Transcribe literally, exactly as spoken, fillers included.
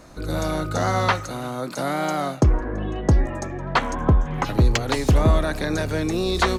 Ga, ga, ga, ga. Everybody flawed, I can never need you.